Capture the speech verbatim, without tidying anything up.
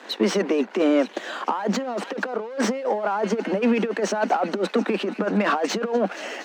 इसे देखते हैं। आज हफ्ते का रोज है और आज एक नई वीडियो के साथ आप दोस्तों की खिदमत में हाजिर हूँ।